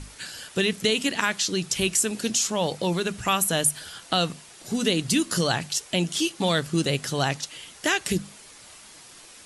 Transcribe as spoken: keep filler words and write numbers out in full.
But if they could actually take some control over the process of who they do collect and keep more of who they collect, that could